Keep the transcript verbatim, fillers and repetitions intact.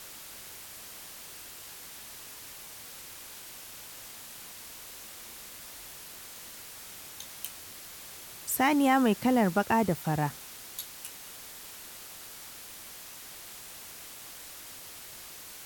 Saniya mai kalar baƙa da fara.